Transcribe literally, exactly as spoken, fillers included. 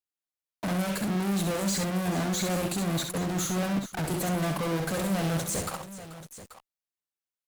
Honek Luis bere seme nagusiarekin ezkondu zuen Akitaniako dukerria lortzeko.